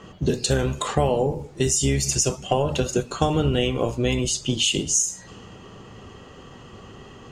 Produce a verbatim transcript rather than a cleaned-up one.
The term "kraul" is used as a part of the common name of many species.